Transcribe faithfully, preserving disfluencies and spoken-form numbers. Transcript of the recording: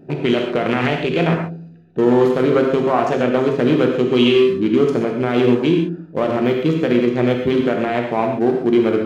Fill up करना है, ठीक है ना। तो सभी बच्चों को, आशा करता हूँ कि सभी बच्चों को ये वीडियो समझ में आई होगी और हमें किस तरीके से हमें फिल करना है फॉर्म वो पूरी मदद